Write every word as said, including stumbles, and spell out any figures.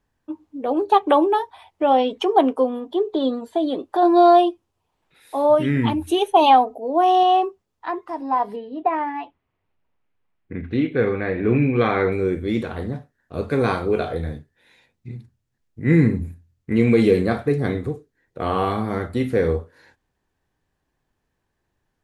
Ừm, đúng, chắc đúng đó. Rồi chúng mình cùng kiếm tiền xây dựng cơ ngơi. Ôi, Ừ. anh Chí Phèo của em, anh thật là vĩ đại. Chí Phèo này luôn là người vĩ đại nhất ở cái làng của Đại này. Ừ. Nhưng bây giờ nhắc đến hạnh phúc, đó, Chí Phèo